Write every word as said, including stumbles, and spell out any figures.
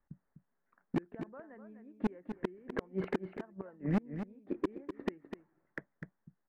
Le carbone aminique est S P, tandis que le carbone vinique est S P.